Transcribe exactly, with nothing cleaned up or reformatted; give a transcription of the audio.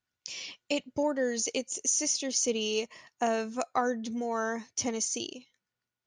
It borders its sister city of Ardmore, Tennessee.